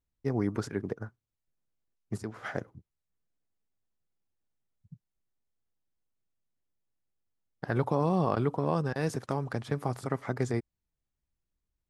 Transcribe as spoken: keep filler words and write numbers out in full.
يا ابوي يبوس رجلنا، نسيبه في حاله. قال لكم اه قال لكم اه انا اسف طبعا، ما كانش ينفع اتصرف حاجه زي دي.